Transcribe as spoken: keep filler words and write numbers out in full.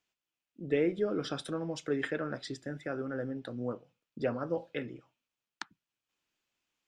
De ello los astrónomos predijeron la existencia de un elemento nuevo, llamado helio.